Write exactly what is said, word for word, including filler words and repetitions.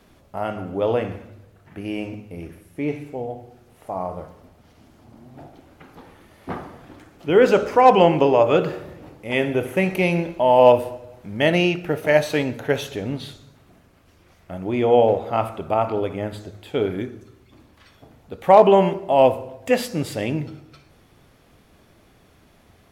and willing, being a faithful Father. There is a problem, beloved, in the thinking of many professing Christians, and we all have to battle against it too, the problem of distancing